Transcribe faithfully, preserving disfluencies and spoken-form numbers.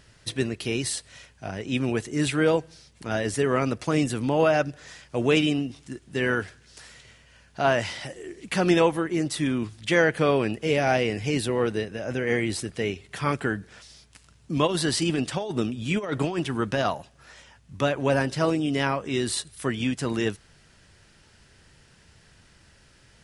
It's been the case, uh, even with Israel, uh, as they were on the plains of Moab, awaiting their uh, coming over into Jericho and Ai and Hazor, the, the other areas that they conquered. Moses even told them, you are going to rebel, but what I'm telling you now is for you to live